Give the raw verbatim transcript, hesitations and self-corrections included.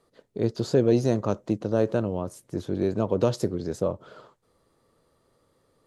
えっと、そういえば以前買っていただいたのは、つって、それでなんか出してくれてさ、